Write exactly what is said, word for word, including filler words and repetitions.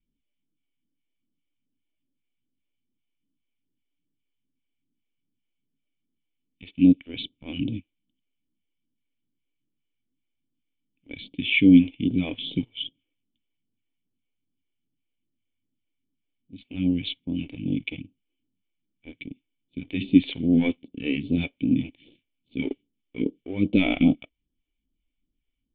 It's not responding. West is showing he loves Zeus. It's now responding again. Okay, so this is what is happening. So what I